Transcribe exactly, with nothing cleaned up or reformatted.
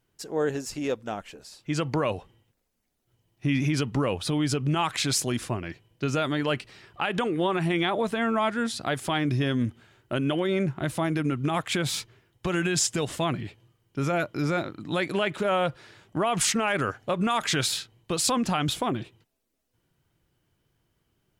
or is he obnoxious? He's a bro. He he's a bro, so he's obnoxiously funny. Does that make like I don't want to hang out with Aaron Rodgers. I find him annoying. I find him obnoxious, but it is still funny. Does that is that like like uh, Rob Schneider, obnoxious, but sometimes funny.